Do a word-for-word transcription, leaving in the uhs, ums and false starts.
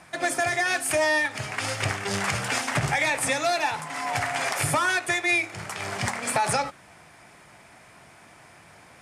Queste ragazze, ragazzi, allora fatemi sta